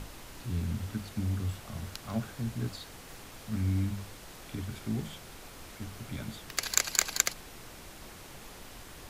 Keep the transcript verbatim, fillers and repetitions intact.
den Blitzmodus auf Aufhellblitz und nun geht es los. Wir probieren es.